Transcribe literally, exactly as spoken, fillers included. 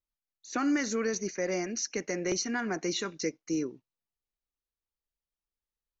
Són mesures diferents que tendeixen al mateix objectiu.